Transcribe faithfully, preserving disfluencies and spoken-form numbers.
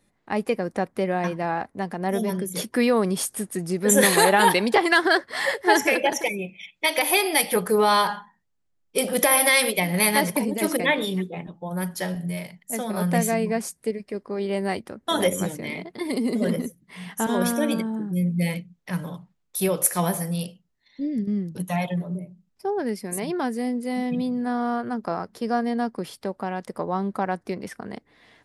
相手が歌ってるあ、間、なんかなるべくそうなんですよ。聞くようにしつつ自分のも選んでみたいな。確かに確かに。なんか変な曲は、え、歌えないみたいなね。なんで、確かにこの曲確かに。何みたいな、こうなっちゃうんで。そう確かにおなんですよ。互いが知ってる曲を入れないとってなりそうですますよね。よね。そうです。そう、一人でああ、全然、あの、気を使わずにうんうん。歌えるので。そうですよね。そう、今全然みんななんか気兼ねなく人からっていうかワンからっていうんですかね。